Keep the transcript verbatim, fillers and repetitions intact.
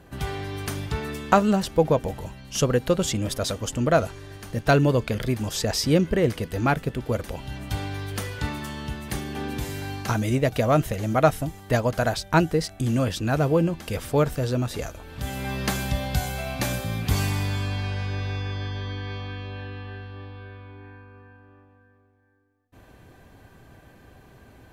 Hazlas poco a poco, sobre todo si no estás acostumbrada, de tal modo que el ritmo sea siempre el que te marque tu cuerpo. A medida que avance el embarazo, te agotarás antes y no es nada bueno que fuerces demasiado.